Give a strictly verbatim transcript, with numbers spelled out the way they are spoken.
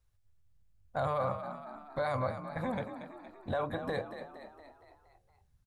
اه، فاهمك. لا بجد.